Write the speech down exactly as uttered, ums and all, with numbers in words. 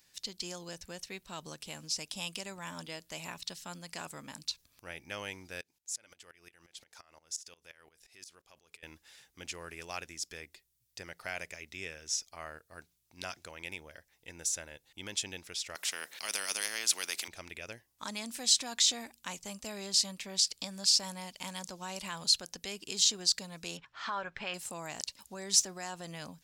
to deal with with Republicans. They can't get around it. They have to fund the government. Right, knowing that Senate Majority Leader Mitch McConnell is still there with his Republican majority, a lot of these big Democratic ideas are, are not going anywhere in the Senate. You mentioned infrastructure. Are there other areas where they can come together? On infrastructure, I think there is interest in the Senate and at the White House, but the big issue is going to be how to pay for it. Where's the revenue?